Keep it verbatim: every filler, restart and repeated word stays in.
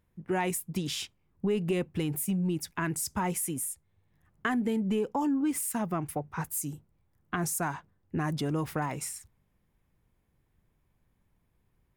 rice dish wey get plenty meat and spices, and dem dey always serve am for party. Answer na jollof rice.